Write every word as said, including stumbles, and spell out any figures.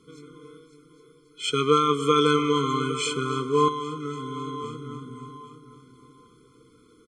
شب اول ماه شبانه